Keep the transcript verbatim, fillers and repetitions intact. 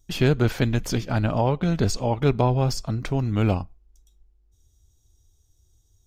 Hier befindet sich eine Orgel des Orgelbauers Anton Müller.